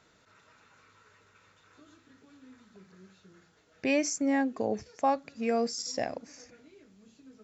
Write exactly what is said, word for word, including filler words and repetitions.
песня go fuck yourself